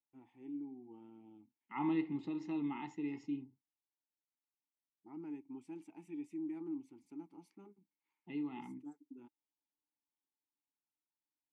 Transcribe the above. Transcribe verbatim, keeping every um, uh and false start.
آه، حلو آه، عملت مسلسل مع آسر ياسين. عملت مسلسل آسر ياسين بيعمل مسلسلات أصلًا؟ أيوه يا عم. استنى.